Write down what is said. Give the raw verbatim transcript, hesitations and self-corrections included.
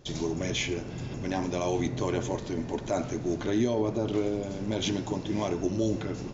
Singolo match, veniamo dalla vittoria forte e importante con Craiova, dar emergere e continuare comunque